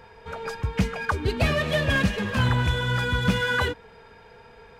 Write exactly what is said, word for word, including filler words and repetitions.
You get what you like, you want.